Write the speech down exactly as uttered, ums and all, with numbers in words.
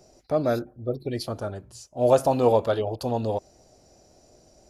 Pas mal, bonne connexion Internet. On reste en Europe, allez, on retourne en Europe.